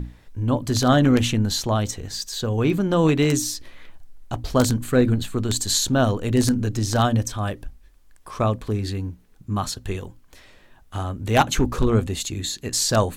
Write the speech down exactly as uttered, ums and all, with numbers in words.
not designerish in the slightest. So even though it is a pleasant fragrance for others to smell, it isn't the designer type, crowd-pleasing mass appeal. Um, the actual colour of this juice itself